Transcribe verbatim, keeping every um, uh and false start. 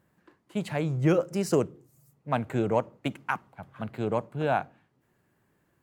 ที่ใช้เยอะที่สุดมันคือรถปิกอัพครับมันคือรถเพื่อ